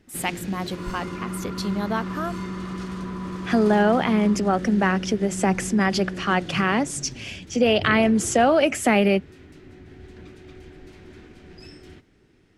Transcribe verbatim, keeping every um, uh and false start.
sex magic podcast at gmail dot com. Hello and welcome back to the Sex Magic Podcast. Today I am so excited